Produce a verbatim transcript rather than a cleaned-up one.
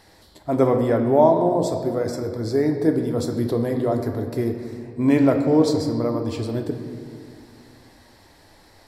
Andava via l'uomo, sapeva essere presente, veniva servito meglio anche perché nella corsa sembrava decisamente